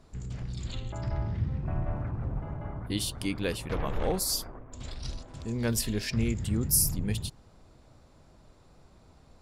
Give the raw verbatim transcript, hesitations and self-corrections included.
Ich gehe gleich wieder mal raus. Hier sind ganz viele Schneedudes, die möchte ich